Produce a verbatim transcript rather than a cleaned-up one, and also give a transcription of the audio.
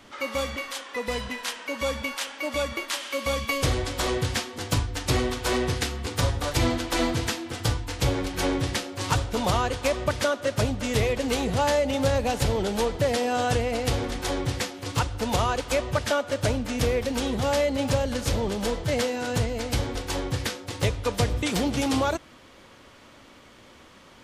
कबड्डी कबड्डी कबड्डी कबड्डी कबड्डी हथ मार के पट्टां ते पैंदी रेड नहीं है नी मैं गा सुन मोटे यारे हथ मार के पट्टां ते पैंदी रेड नहीं है नी गल सुन मोटे यारे एक कबड्डी हुंदी मर